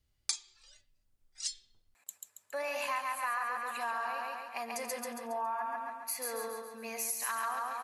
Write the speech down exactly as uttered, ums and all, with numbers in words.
They had found the joy and didn't want to miss out.